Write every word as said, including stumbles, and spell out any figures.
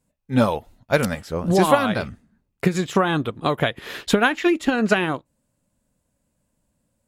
No, I don't think so. It's Why? just random. Because it's random. Okay. So it actually turns out